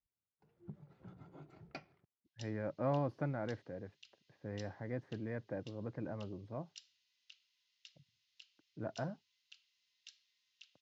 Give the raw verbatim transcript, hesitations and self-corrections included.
هي آه استنى عرفت، عرفت، فهي حاجات في اللي هي بتاعة غابات الأمازون صح؟ لأ؟